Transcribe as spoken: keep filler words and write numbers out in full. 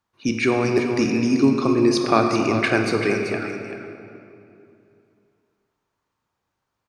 He joined the illegal Communist Party in Transylvania.